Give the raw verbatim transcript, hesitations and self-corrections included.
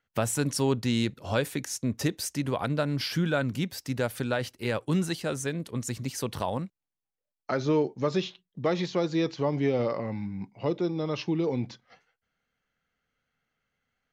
Was sind so die häufigsten Tipps, die du anderen Schülern gibst, die da vielleicht eher unsicher sind und sich nicht so trauen? Also, was ich beispielsweise jetzt waren wir ähm, heute in einer Schule und